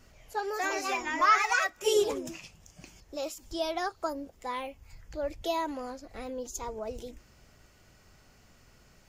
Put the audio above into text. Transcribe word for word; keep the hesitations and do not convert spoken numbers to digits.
Somos, Somos la Armada Teen. Les quiero contar por qué amo a mis abuelitos.